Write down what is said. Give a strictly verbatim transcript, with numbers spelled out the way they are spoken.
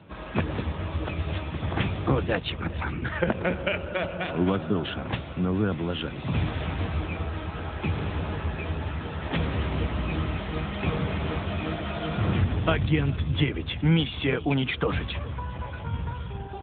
Удачи, пацан. У вас был шанс, но вы облажались. Агент девять. Миссия уничтожить.